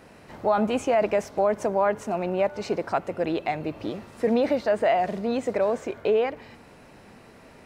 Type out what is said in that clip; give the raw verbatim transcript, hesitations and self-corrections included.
Wo am diesjährigen Sports Awards nominiert ist in der Kategorie M V P. Für mich ist das eine riesengroße Ehre.